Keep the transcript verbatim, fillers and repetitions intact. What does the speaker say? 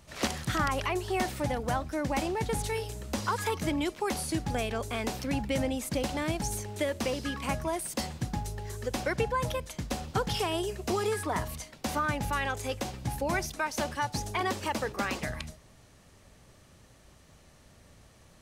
Hi, I'm here for the Welker wedding registry. I'll take the Newport soup ladle and three Bimini steak knives, the baby peck list, the burpee blanket. Okay, what is left? Fine, fine, I'll take four espresso cups and a pepper grinder.